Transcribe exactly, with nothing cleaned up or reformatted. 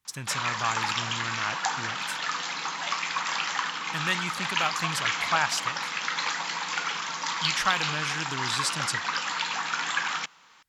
in our bodies when we're not lit. And then you think about things like plastic. You try to measure the resistance of